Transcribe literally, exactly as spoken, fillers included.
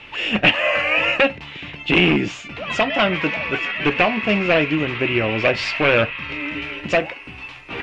Jeez. Sometimes the, the, the dumb things that I do in videos, I swear, it's like,